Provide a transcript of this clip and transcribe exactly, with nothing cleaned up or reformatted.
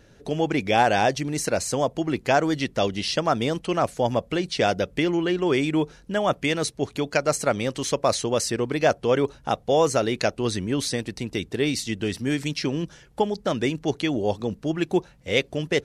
como obrigar a administração a publicar o edital de chamamento na forma pleiteada pelo leiloeiro, não apenas porque o cadastramento só passou a ser obrigatório após a Lei quatorze mil cento e trinta e três de dois mil e vinte e um, como também porque o órgão público é competente